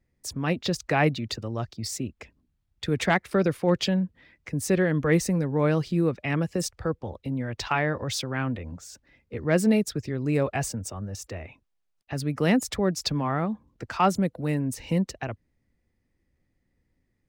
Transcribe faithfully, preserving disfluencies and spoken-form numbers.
This might just guide you to the luck you seek. To attract further fortune, consider embracing the royal hue of amethyst purple in your attire or surroundings. It resonates with your Leo essence on this day. As we glance towards tomorrow, the cosmic winds hint at a